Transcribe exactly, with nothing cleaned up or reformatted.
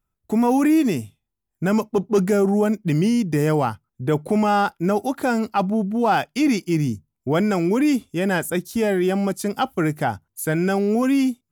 kuma wuri ne na maɓuɓɓugar ruwan ɗumi da yawa da kuma nau'ukan abubuwa iri-iri. Wannan wuri yana tsakiyar Yammacin Afirka, sannan wuri